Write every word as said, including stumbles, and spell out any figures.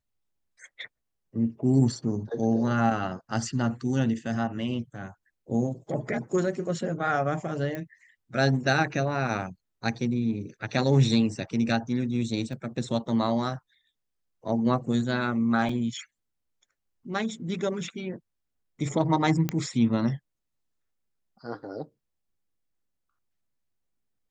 um curso ou uma assinatura de ferramenta ou qualquer coisa que você vá, vá fazer para dar aquela, aquele, aquela urgência, aquele gatilho de urgência para a pessoa tomar uma, alguma coisa mais, mais, digamos que de forma mais impulsiva, né? Aham.